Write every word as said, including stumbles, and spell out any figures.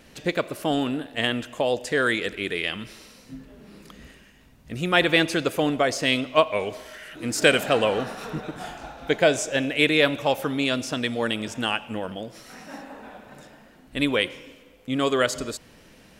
to pick up the phone and call Terry at eight A M And he might have answered the phone by saying, uh-oh, instead of hello, because an eight A M call from me on Sunday morning is not normal. Anyway, you know the rest of the story.